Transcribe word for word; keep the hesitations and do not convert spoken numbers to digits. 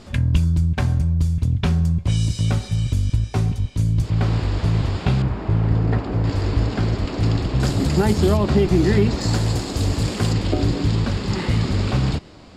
It's nice they're all taking grease.